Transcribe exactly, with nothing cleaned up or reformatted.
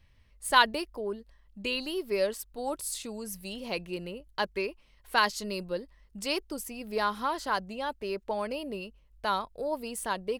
ਸਾਡੇ ਕੋਲ daily wear sports shoes ਵੀ ਹੈਗੇ ਨੇ ਅਤੇ ਫੈਸ਼ਨੇਬਲ ਜੇ ਤੁਸੀਂ ਵਿਆਹਾਂ ਸ਼ਾਦੀਆਂ 'ਤੇ ਪਾਉਣੇ ਨੇ ਤਾਂ ਉਹ ਵੀ ਸਾਡੇ